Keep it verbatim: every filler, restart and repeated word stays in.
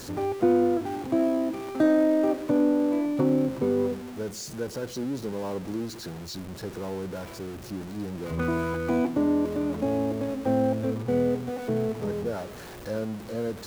That's, that's actually used in a lot of blues tunes. You can take it all the way back to the key of E and go like that. And, and it,